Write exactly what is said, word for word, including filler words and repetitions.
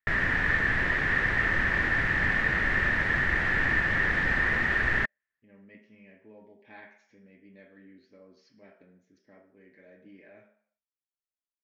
You know, making a global pact to maybe never use those weapons is probably a good idea.